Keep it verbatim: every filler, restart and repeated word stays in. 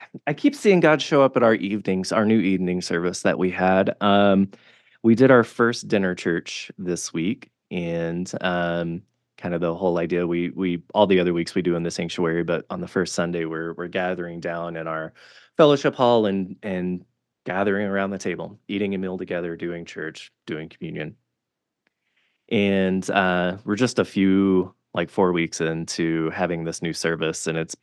I keep seeing God show up at our evenings, our new evening service that we had. Um, we did our first dinner church this week, and um, kind of the whole idea we we all the other weeks we do in the sanctuary, but on the first Sunday we're we're gathering down in our fellowship hall and and gathering around the table, eating a meal together, doing church, doing communion. And uh, we're just a few, like four weeks into having this new service, and it's